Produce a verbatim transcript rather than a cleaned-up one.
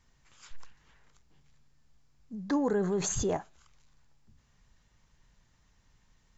дуры вы все!